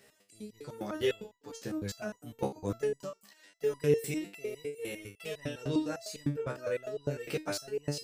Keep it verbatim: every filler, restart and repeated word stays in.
Y como gallego, pues tengo que estar un poco contento. Tengo que decir que eh, queda en la duda, siempre va a quedar en la duda de qué pasaría si